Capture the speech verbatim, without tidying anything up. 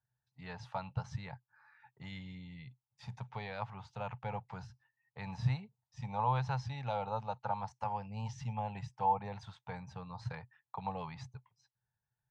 y es fantasía. Y sí te puede llegar a frustrar, pero pues en sí, si no lo ves así, la verdad la trama está buenísima, la historia, el suspenso, no sé, ¿cómo lo viste, pues?